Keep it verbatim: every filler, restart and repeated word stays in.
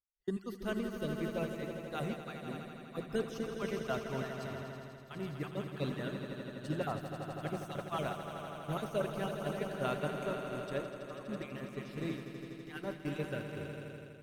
हिंदुस्थानी संगीताचे काही पैलू पद्धतशीरपणे दाखवण्याचे आणि यमन कल्याण, जिलाफ आणि सरपाळा यासारख्या अनेक रागांचा परिचय करून देण्याचे श्रेय त्यांना दिले जाते.